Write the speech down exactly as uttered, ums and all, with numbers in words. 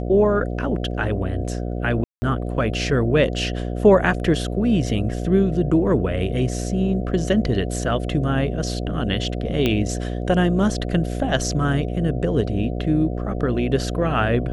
or out I went. I was not quite sure which, for after squeezing through the doorway, a scene presented itself to my astonished gaze that I must confess my inability to properly describe.